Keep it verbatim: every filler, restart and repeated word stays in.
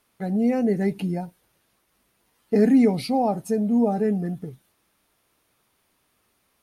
Gainean eraikia, herri osoa hartzen du haren menpe.